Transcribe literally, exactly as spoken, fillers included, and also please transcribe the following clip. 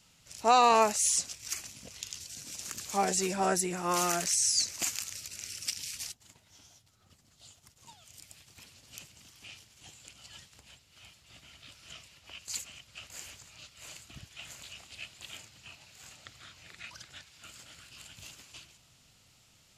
Hoss. Hossie, Hossie, Hoss.